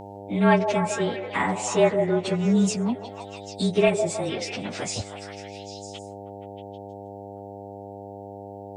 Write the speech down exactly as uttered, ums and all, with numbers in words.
no alcancé a hacerlo yo mismo y gracias a Dios que no fue así.